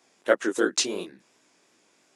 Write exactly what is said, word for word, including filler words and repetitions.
Chapter thirteen.